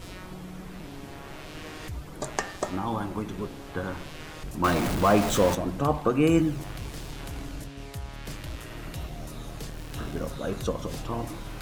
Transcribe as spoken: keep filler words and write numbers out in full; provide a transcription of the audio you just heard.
Now I'm going to put uh, my white sauce on top again. A bit of white sauce on top.